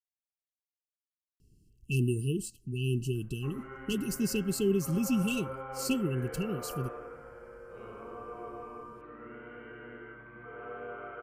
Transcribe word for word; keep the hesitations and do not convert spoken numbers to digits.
I'm your host, Ryan J. Downer. My guest this episode is Lizzie Hale, singer and guitarist for the